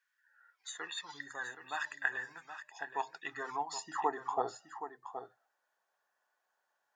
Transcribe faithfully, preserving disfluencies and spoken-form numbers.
Seul son rival Mark Allen remporte également six fois l'épreuve.